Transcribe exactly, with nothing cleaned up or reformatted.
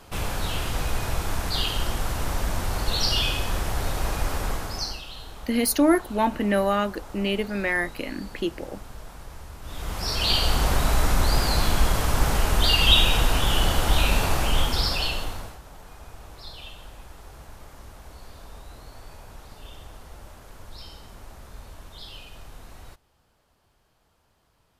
The historic Wampanoag Native American people.